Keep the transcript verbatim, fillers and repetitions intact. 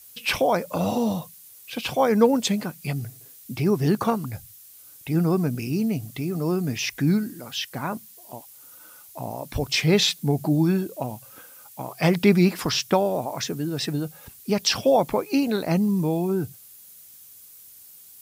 tror jeg, åh, så tror jeg, at nogen tænker, jamen, det er jo vedkommende. Det er jo noget med mening, det er jo noget med skyld og skam og, og protest mod Gud og, og alt det, vi ikke forstår og så videre og så videre. Jeg tror på en eller anden måde,